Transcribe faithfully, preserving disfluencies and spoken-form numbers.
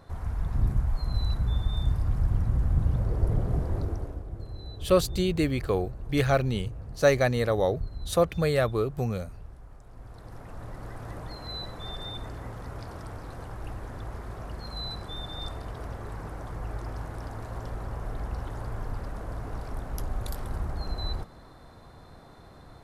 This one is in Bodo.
षष्ठी देवीखौ बिहारनि जायगानि रावआव छठ मैयाबो बुङो।